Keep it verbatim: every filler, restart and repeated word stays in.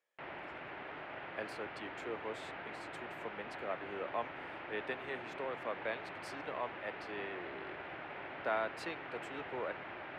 Altså direktør hos Institut for Menneskerettigheder, om øh, den her historie fra Berlingske Tidende om, at øh, der er ting, der tyder på, at